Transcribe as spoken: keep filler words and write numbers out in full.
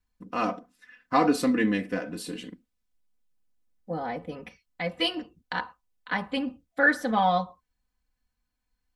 up. How does somebody make that decision? Well, I think, I think, I, I think, first of all,